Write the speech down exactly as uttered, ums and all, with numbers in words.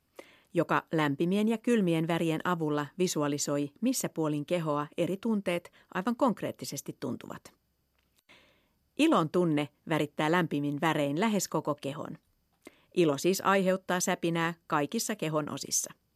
joka lämpimien ja kylmien värien avulla visualisoi, missä puolin kehoa eri tunteet aivan konkreettisesti tuntuvat. Ilon tunne värittää lämpimin värein lähes koko kehon. Ilo siis aiheuttaa säpinää kaikissa kehon osissa.